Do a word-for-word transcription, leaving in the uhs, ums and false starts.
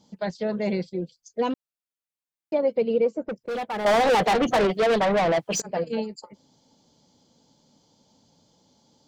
Pasión de Jesús. La de feligreses se espera para ahora en la tarde y para el día de la hora.